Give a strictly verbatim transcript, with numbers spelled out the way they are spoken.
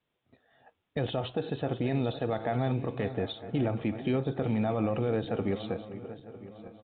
Els hostes se servien la seva carn en broquetes, i l'amfitrió determinava l'ordre de servir-se.